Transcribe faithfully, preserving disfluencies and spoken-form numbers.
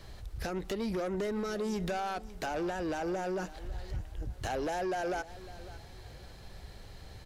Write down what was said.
Cantrigo de marida, ta la la la la, ta la la la.